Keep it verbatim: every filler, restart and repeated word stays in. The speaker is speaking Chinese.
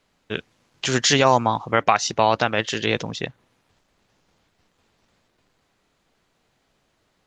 就是制药吗？后边靶细胞、蛋白质这些东西。